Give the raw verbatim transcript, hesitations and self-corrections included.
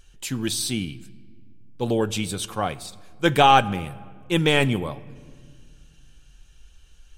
to receive the Lord Jesus Christ, the God-man, Emmanuel.